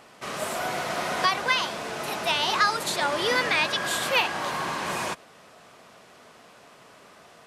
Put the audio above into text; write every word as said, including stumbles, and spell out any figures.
By the way, today I will show you a magic trick.